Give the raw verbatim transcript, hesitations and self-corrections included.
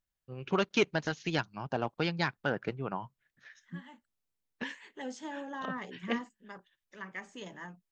อืมธุรกิจมันจะเสี่ยงเนาะแต่เราก็ยังอยากเปิดกันอยู่เนาะใช่แล้วเชลล่ะอีกห้าเอ๊ะแบบหลังเกษียณนะ